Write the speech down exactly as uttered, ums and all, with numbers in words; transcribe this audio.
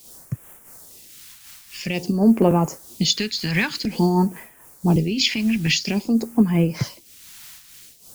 Fred mompele wat en stutst de rjochterhân mei de wiisfinger bestraffend omheech.